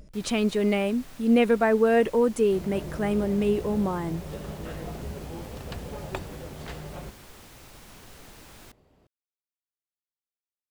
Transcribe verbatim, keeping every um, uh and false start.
You change your name, you never by word or deed make claim on me or mine.